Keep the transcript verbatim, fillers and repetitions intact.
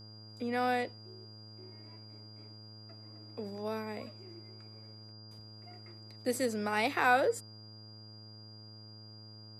You know what? Why? This is my house.